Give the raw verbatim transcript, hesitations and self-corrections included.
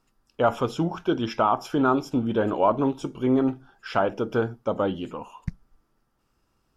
Er versuchte, die Staatsfinanzen wieder in Ordnung zu bringen, scheiterte dabei jedoch.